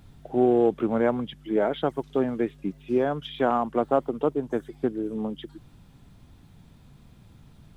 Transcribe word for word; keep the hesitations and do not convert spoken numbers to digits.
cu Primăria Municipiului Iași, a făcut o investiție și a amplasat în toate intersecțiile din municipiul